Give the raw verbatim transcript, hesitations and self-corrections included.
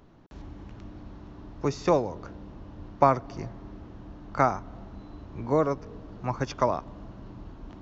Поселок Парки К, город Махачкала.